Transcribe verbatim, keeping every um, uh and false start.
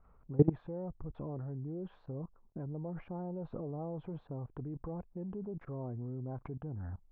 Lady Sarah puts on her newest silk, and the Marchioness allows herself to be brought into the drawing room after dinner.